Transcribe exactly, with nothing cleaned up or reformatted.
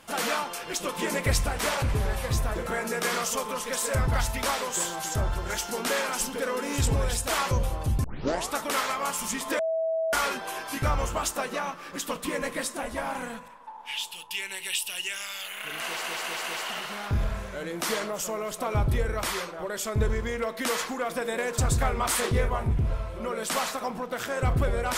Esto tiene que estallar, depende de nosotros que sean castigados, responder a su terrorismo de Estado, basta con agravar su sistema, digamos basta ya, esto tiene que estallar, esto tiene que estallar. El infierno solo está en la tierra, por eso han de vivirlo aquí los curas de derechas que almas se llevan. No les basta con proteger a pederastas.